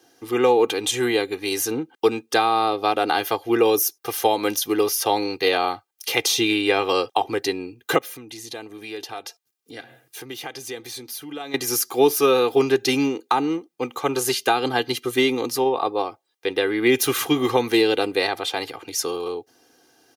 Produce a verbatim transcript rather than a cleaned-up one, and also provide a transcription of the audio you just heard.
Willow und Angeria gewesen. Und da war dann einfach Willows Performance, Willows Song der catchigere, auch mit den Köpfen, die sie dann revealed hat. Ja. Für mich hatte sie ein bisschen zu lange dieses große, runde Ding an und konnte sich darin halt nicht bewegen und so, aber wenn der Reveal zu früh gekommen wäre, dann wäre er wahrscheinlich auch nicht so